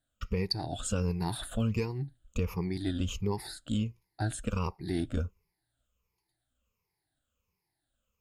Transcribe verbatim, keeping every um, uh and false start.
später auch seinen Nachfolgern, der Familie Lichnowsky, als Grablege.